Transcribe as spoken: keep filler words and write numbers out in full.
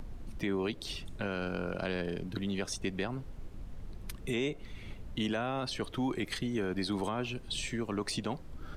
théorique euh, à la, de l'université de Berne. Et il a surtout écrit euh, des ouvrages sur l'Occident,